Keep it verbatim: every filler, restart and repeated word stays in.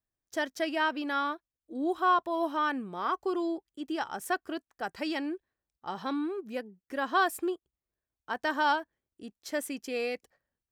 चर्चया विना ऊहापोहान् मा कुरु इति असकृत् कथयन् अहं व्यग्रः अस्मि, अतः इच्छसि चेत्